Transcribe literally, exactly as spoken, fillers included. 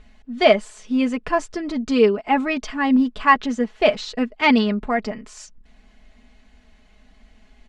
This he is accustomed to do every time he catches a fish of any importance.